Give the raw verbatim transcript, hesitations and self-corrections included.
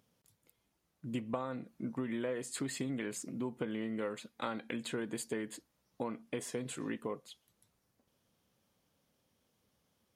The band released two singles, "Doppelgangers" and "Altered States", on Century Records.